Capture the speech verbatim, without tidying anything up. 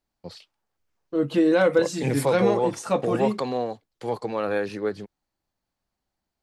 pense. Ok, là, Bon, vas-y, je une vais fois pour vraiment voir, pour voir extrapoler. comment, pour voir comment elle réagit. Ouais, du